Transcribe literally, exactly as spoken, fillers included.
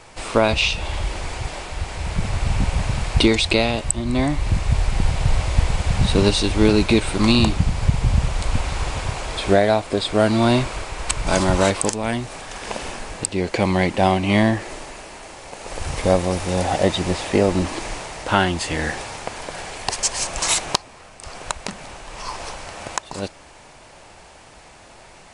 fresh deer scat in there. So this is really good for me. It's right off this runway by my rifle blind. The deer come right down here, travel the edge of this field and pines here.